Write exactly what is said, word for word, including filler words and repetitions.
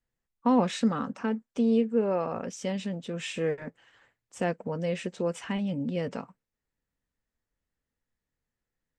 哦，是吗？他第一个先生就是在国内是做餐饮业的。